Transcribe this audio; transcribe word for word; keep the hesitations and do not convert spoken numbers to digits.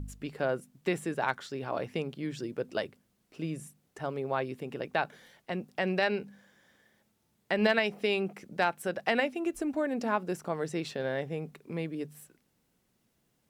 because this is actually how I think usually, but like, please tell me why you think it like that. And and then and then I think that's it. And I think it's important to have this conversation. And I think maybe it's